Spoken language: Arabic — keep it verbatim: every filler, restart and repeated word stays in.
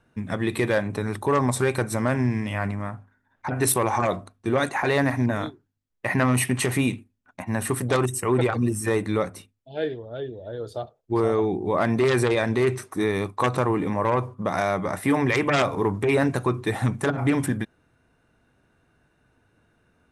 من قبل كده انت الكرة المصرية كانت زمان يعني ما حدث ولا حرج. دلوقتي حاليا احنا مم. احنا مش متشافين. احنا شوف الدوري السعودي عامل ازاي دلوقتي. ايوه ايوه ايوه، صح و... صح. وأندية زي أندية قطر والإمارات بقى بقى فيهم لعيبة أوروبية أنت كنت بتلعب بيهم في البلاد.